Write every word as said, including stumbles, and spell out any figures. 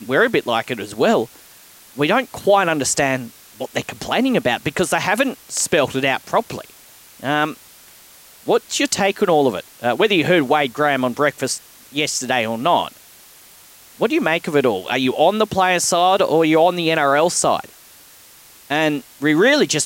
we're a bit like it as well. We don't quite understand what they're complaining about because they haven't spelt it out properly. Um, what's your take on all of it? Uh, whether you heard Wade Graham on breakfast yesterday or not, what do you make of it all? Are you on the player side or are you on the N R L side? And we really just